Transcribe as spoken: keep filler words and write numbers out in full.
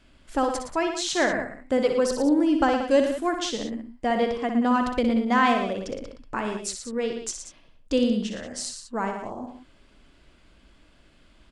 felt quite sure that it was only by good fortune that it had not been annihilated by its great, dangerous rival.